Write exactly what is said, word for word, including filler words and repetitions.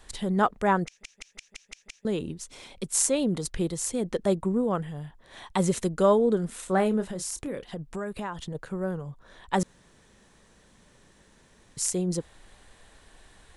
her nut brown leaves, it seemed, as Peter said, that they grew on her, as if the gold and flame of her spirit had broke out in a coronal, as seems a